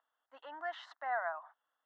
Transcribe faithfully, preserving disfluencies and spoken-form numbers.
The English sparrow.